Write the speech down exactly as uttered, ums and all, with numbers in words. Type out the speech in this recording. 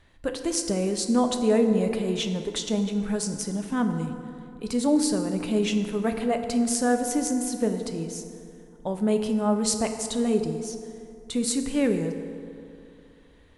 But this day is not the only occasion of exchanging presents in a family. It is also an occasion for recollecting services and civilities, of making our respects to ladies, to superior,